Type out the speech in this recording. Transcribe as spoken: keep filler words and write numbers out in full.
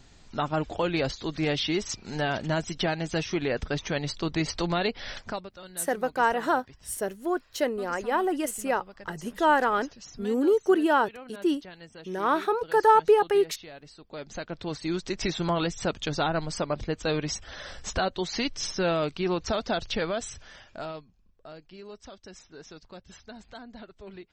აღარ ყოლია სტუდიაში ის ნაზი ჯანეზაშვილია დღეს ჩვენი სტუდიის სტუმარი सर्वकारः सर्वोच्चन्यायालयस्य अधिकारान् न्यूनीकुर्यात् इति नाहं कदापि अपेक्षे საქართველოს იუსტიციის უმაღლესი საბჭოს არამოსამართლე წევრის სტატუსით გილოცავთ არჩევას გილოცავთ ესე ვთქვათ სტანდარტული